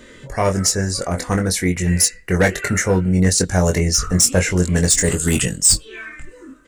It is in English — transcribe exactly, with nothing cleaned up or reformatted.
provinces, autonomous regions, direct-controlled municipalities, and special administrative regions.